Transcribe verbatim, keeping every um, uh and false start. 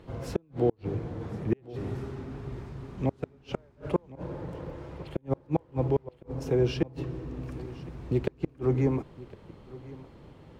Сын Божий, вечный, но совершает то, что невозможно было совершить никаким другим